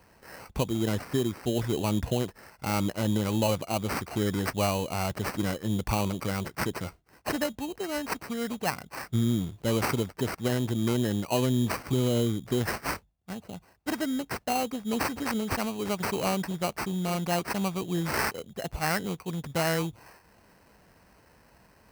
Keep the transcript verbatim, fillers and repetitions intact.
probably, you know, thirty, forty at one point, um, and then a lot of other security as well, uh, just, you know, in the Parliament grounds, et cetera. So they brought their own security guards? Mm, they were sort of just random men in orange fluoro vests. Okay. Bit of a mixed bag of messages. I mean, some of it was obviously anti-vaccine mandate, some of it was uh, apparently, according to Barry,